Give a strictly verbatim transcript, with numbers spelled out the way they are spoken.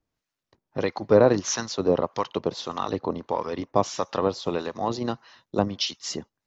Recuperare il senso del rapporto personale con i poveri passa attraverso l'elemosina, l'amicizia.